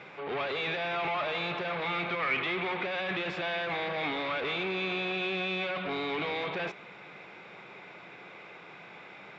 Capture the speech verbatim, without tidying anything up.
وإذا رأيتهم تعجبك أجسامهم وإن يقولوا تسمع